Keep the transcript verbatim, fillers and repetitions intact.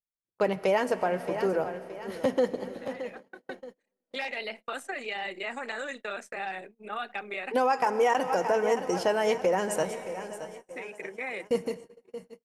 Con esperanza para el futuro. Claro. Claro, el esposo ya, ya es un adulto, o sea, no va a cambiar. No va a cambiar totalmente, ya no hay esperanzas. Sí, creo que